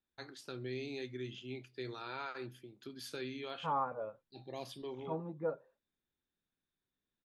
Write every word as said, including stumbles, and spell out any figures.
Sagres também, a igrejinha que tem lá, enfim, tudo isso aí eu acho que Cara, na próxima eu vão vou. me, Ga-